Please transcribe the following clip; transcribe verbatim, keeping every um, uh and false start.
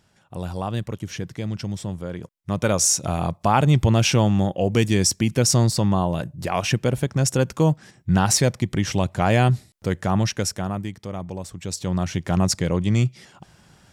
ale hlavne proti všetkému, čomu som veril. No a teraz, pár dní po našom obede s Petersom som mal ďalšie perfektné stretko. Na sviatky prišla Kaja, to je kamoška z Kanady, ktorá bola súčasťou našej kanadskej rodiny.